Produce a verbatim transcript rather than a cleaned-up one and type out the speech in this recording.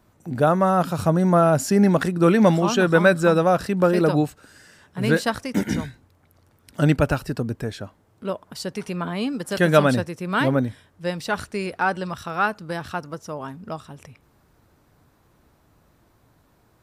גם החכמים הסינים הכי גדולים אמרו שבאמת זה הדבר הכי בריא לגוף. אני המשכתי את עצום. אני פתחתי אותו בתשע. לא, שתיתי מים, בצאת עצום שתיתי מים, והמשכתי עד למחרת באחת בצהריים, לא אכלתי.